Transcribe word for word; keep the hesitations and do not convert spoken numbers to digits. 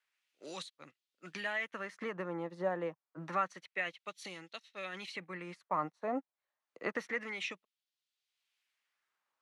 оспы. Для этого исследования взяли двадцать пять пациентов, они все были испанцы. Это исследование еще